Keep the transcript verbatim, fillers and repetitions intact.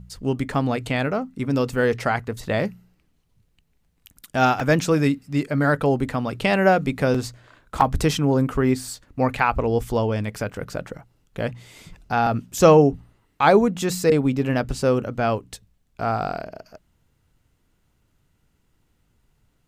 will become like Canada, even though it's very attractive today. Uh, eventually, the, the America will become like Canada because competition will increase, more capital will flow in, et cetera, et cetera. Okay, um, so I would just say we did an episode about uh,